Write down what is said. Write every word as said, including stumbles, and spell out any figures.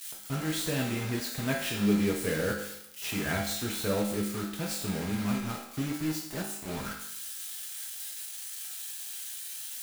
Understanding his connection with the affair, she asked herself if her testimony might not prove his death warrant.